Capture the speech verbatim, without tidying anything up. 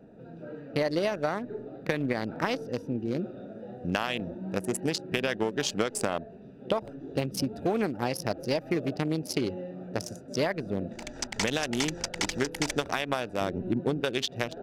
Herr Lehrer, können wir ein Eis essen gehen? Nein, das ist nicht pädagogisch wirksam. Doch, denn Zitroneneis hat sehr viel Vitamin C. Das ist sehr gesund. Melanie, ich will es nicht noch einmal sagen, im Unterricht herrscht